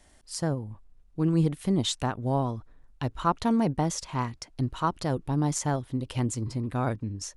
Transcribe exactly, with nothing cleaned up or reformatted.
So, when we had finished that wall, I popped on my best hat and popped out by myself into Kensington Gardens.